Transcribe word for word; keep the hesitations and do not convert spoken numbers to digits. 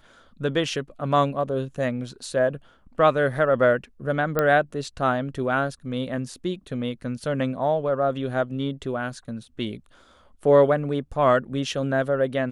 The bishop, among other things, said, Brother Heribert, remember at this time to ask me and speak to me concerning all whereof you have need to ask and speak. For when we part, we shall never again